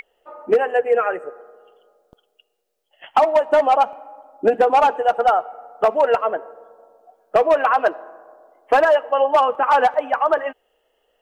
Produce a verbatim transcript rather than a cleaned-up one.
من الذي نعرفه. أول ثمرة من ثمرات الأخلاق قبول العمل، قبول العمل، فلا يقبل الله تعالى أي عمل